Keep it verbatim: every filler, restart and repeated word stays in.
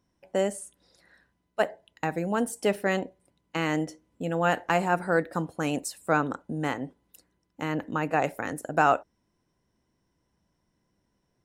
this, but everyone's different. And you know what? I have heard complaints from men and my guy friends about